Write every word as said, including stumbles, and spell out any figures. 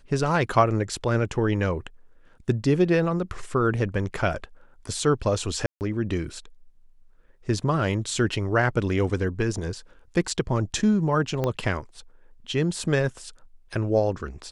His eye caught an explanatory note. The dividend on the preferred had been cut. The surplus was heavily reduced. His mind, searching rapidly over their business, fixed upon two marginal accounts, Jim Smith's and Waldron's.